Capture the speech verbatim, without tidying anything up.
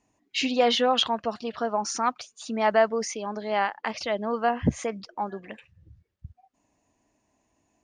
Julia George remporte l'épreuve en simple, Timea Babos et Andrea Akçanova celle en double.